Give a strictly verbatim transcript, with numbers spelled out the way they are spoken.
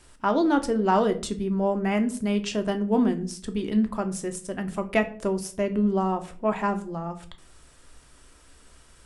I will not allow it to be more man's nature than woman's to be inconsistent and forget those they do love or have loved.